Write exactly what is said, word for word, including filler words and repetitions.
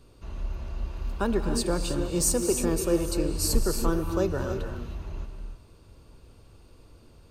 Under construction is simply translated to super fun playground.